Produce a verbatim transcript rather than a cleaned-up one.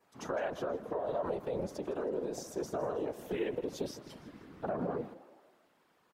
tragic, right? How many things to get over this? It's not really a fear, but it's just, I don't know.